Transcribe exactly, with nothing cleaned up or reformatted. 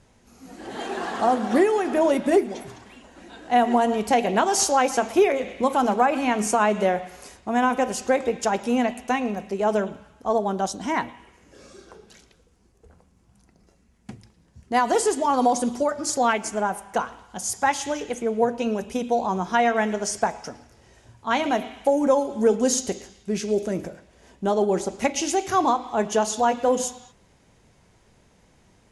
A really, really big one. And when you take another slice up here, look on the right-hand side there. I mean, I've got this great big gigantic thing that the other, other one doesn't have. Now, this is one of the most important slides that I've got, especially if you're working with people on the higher end of the spectrum. I am a photorealistic visual thinker. In other words, the pictures that come up are just like those